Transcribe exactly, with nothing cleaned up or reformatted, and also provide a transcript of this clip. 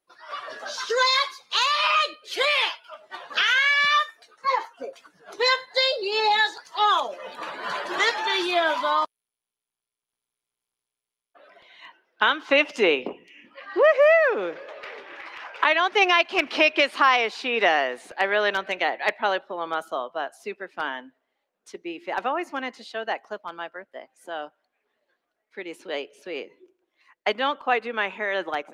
Stretch and kick. I'm fifty. fifty years old. fifty years old. I'm fifty. Woohoo! I don't think I can kick as high as she does. I really don't think I'd, I'd probably pull a muscle, but super fun to be fit. I've always wanted to show that clip on my birthday, so pretty sweet, sweet. I don't quite do my hair like